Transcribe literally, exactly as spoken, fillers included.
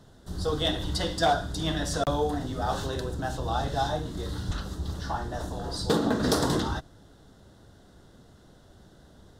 So again, if you take D M S O and you alkylate it with methyl iodide, you get trimethyl sulfonylurea.